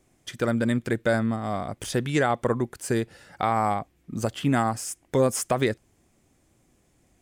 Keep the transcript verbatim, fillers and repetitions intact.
přítelem Dannym Trippem přebírá produkci a začíná stavět.